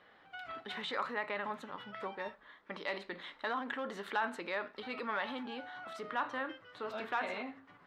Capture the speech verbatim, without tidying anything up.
Ich verstehe auch sehr gerne runter auf dem Klo, gell? Wenn ich ehrlich bin. Wir haben noch ein Klo, diese Pflanze, gell? Ich lege immer mein Handy auf die Platte, sodass okay. die Pflanze